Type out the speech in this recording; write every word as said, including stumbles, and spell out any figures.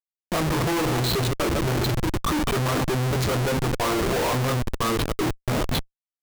And before this is speculated that the creature might be misidentified or unrecognized.